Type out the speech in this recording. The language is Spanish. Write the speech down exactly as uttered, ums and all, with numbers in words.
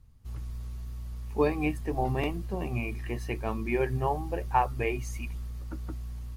Fue en este momento en el que se cambió el nombre a Bay City.